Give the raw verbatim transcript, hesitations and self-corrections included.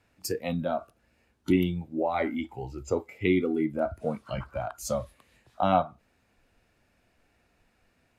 to end up being y equals. It's okay to leave that point like that. So um,